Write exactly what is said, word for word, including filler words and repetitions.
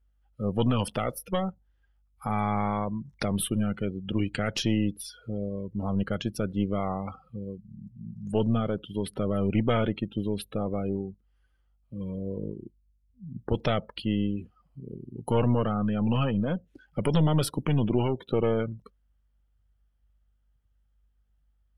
vodného vtáctva a tam sú nejaké druhy kačíc, hlavne kačica divá, vodnáre tu zostávajú, rybáriky tu zostávajú, potápky, kormorány a mnohé iné. A potom máme skupinu druhov, ktoré